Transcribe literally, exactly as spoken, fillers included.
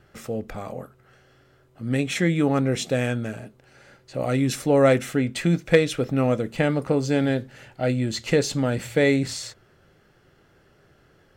full power. Make sure you understand that. So I use fluoride-free toothpaste with no other chemicals in it. I use Kiss My Face.